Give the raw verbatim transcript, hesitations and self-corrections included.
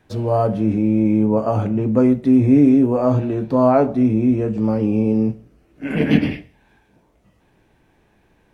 अज़वाजिही व अहलि बैतिही व अहलि ताअतिही अजमईन।